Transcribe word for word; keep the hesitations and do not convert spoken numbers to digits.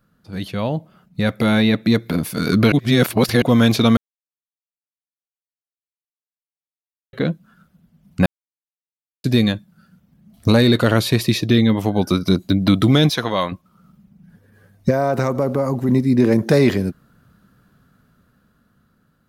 Weet je wel? Je hebt, uh, je hebt, je hebt, uh, beroep, je hebt wat mensen dan met nee, dingen. Lelijke racistische dingen bijvoorbeeld. Dat, dat, dat doen mensen gewoon. Ja, het houdt blijkbaar ook weer niet iedereen tegen.